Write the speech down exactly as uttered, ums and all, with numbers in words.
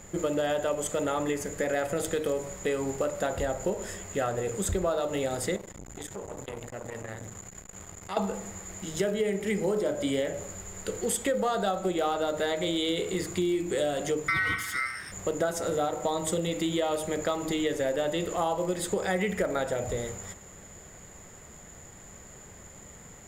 भी बंदा आया तो आप उसका नाम ले सकते हैं रेफरेंस के तौर पे ऊपर, ताकि आपको याद रहे। उसके बाद आपने यहाँ से इसको अपडेट कर देना है। अब जब ये एंट्री हो जाती है तो उसके बाद आपको याद आता है कि ये इसकी जो वो दस हज़ार पाँच सौ नहीं थी, या उसमें कम थी या ज़्यादा थी। तो आप अगर इसको एडिट करना चाहते हैं